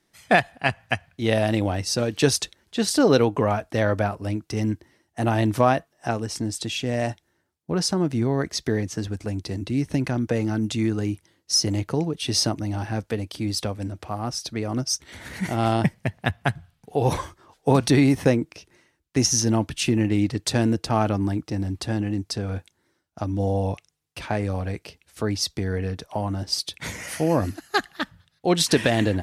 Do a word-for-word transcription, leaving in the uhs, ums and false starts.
Yeah, anyway, so just just a little gripe there about LinkedIn, and I invite our listeners to share, what are some of your experiences with LinkedIn? Do you think I'm being unduly cynical, which is something I have been accused of in the past, to be honest? Uh, or or do you think this is an opportunity to turn the tide on LinkedIn and turn it into a, a more chaotic, free-spirited, honest forum? Or just abandon it?